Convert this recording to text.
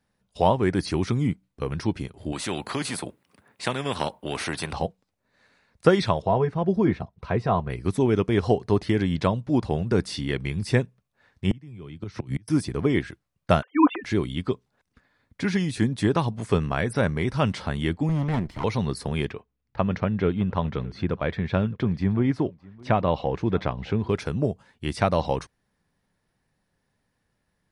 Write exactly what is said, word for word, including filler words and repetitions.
华为的求生欲。本文出品虎嗅科技组。向您问好，我是金涛。在一场华为发布会上，台下每个座位的背后都贴着一张不同的企业名签，你一定有一个属于自己的位置，但优点只有一个。这是一群绝大部分埋在煤炭产业供应链条上的从业者，他们穿着熨烫整齐的白衬衫，正襟危坐，恰到好处的掌声和沉默也恰到好处。